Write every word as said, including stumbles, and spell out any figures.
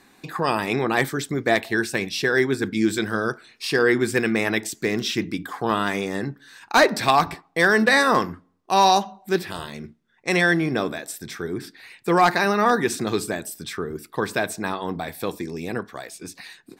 crying when I first moved back here, saying Sherry was abusing her. Sherry was in a manic spin. She'd be crying. I'd talk Erin down all the time. And Erin, you know that's the truth. The Rock Island Argus knows that's the truth. Of course, that's now owned by Filthy Lee Enterprises.